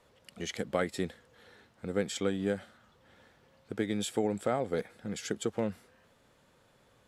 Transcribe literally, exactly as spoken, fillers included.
Just kept baiting, and eventually uh, the big un's fallen foul of it, and it's tripped up on